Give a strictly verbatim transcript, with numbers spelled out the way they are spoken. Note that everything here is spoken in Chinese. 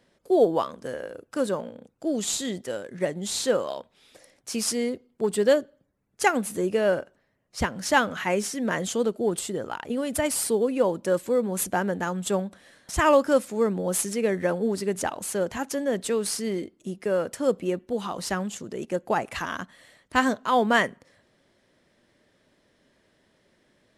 过往的各种故事的人设哦，其实我觉得这样子的一个想象还是蛮说得过去的啦。因为在所有的福尔摩斯版本当中，夏洛克·福尔摩斯这个人物这个角色，他真的就是一个特别不好相处的一个怪咖，他很傲慢，